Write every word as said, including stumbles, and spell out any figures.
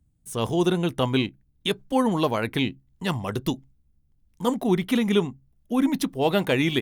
സഹോദരങ്ങൾ തമ്മിൽ എപ്പോഴും ഉള്ള വഴക്കിൽ ഞാൻ മടുത്തു. നമുക്ക് ഒരിക്കലെങ്കിലും ഒരുമിച്ച് പോകാൻ കഴിയില്ലേ?